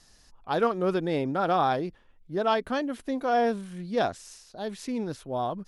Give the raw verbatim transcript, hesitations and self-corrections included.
I don't know the name, not I, yet I kind of think I've, yes, I've seen the swab.